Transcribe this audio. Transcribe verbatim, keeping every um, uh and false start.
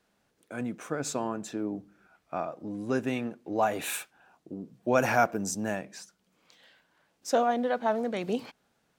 and you press on to uh, living life, what happens next? So I ended up having the baby.